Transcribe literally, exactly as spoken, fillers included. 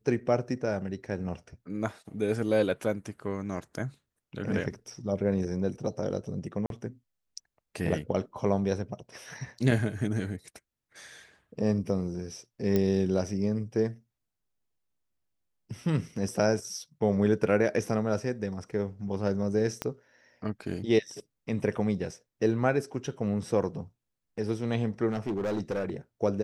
tripartita de América del Norte. No, debe ser la del Atlántico Norte, yo En creo. efecto, la Organización del Tratado del Atlántico Norte, de la Ok. cual Colombia hace parte. En efecto. Entonces, eh, la siguiente, esta es como muy literaria, esta no me la sé, de más que vos sabes más de esto, Ok. y es, entre comillas, el mar escucha como un sordo. Eso es un ejemplo de una figura literaria. ¿Cuál